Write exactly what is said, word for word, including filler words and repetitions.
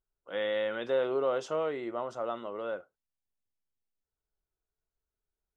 Eh, métele duro eso y vamos hablando, brother.